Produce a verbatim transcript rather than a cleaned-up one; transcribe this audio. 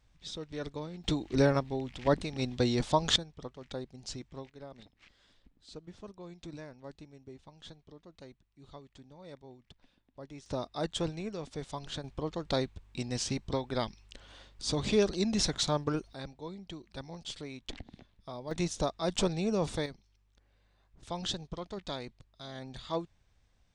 So we are going to learn about what you mean by a function prototype in C programming. So before going to learn what you mean by function prototype, you have to know about what is the actual need of a function prototype in a C program. So here in this example, I am going to demonstrate uh, what is the actual need of a function prototype and how